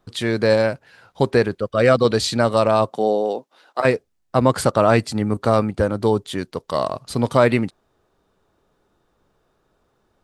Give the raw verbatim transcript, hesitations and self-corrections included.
途中でホテルとか宿でしながら、こう、あい、天草から愛知に向かうみたいな道中とか、その帰り道